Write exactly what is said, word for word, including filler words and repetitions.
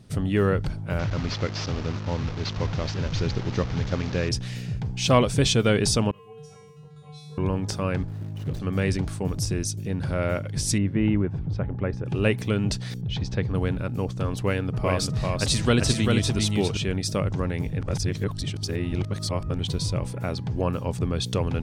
from Europe, uh, and we spoke to some of them on this podcast in episodes that will drop in the coming days. Charlotte Fisher, though, is someone I've wanted to have on the podcast for a long time. She's got some amazing performances in her C V, with second place at Lakeland. She's taken the win at North Downs Way in the past, in the past. and she's relatively, and she's relatively new to the sport. New to the... She only started running in Basile. She herself as one of the most dominant